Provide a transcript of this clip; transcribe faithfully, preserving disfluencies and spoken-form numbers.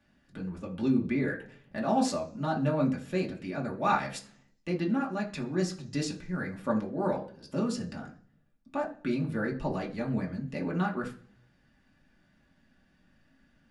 husband with a blue beard, and also, not knowing the fate of the other wives, they did not like to risk disappearing from the world as those had done. But being very polite young women, they would not ref